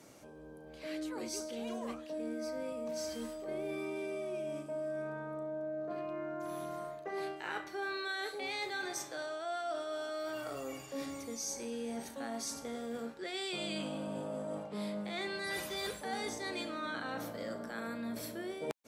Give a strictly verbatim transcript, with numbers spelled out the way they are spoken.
We stay like kids we used to be. I put my hand on the stove to see if I still bleed, and nothing hurts anymore. I feel kinda free.